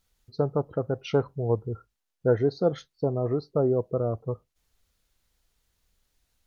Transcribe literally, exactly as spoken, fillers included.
Producenta trafia trzech młodych: reżyser, scenarzysta i operator.